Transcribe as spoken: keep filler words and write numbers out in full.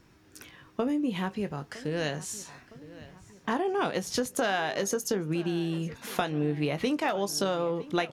What made me happy about Clueless? I don't know. It's just a it's just a really fun movie. I think I also like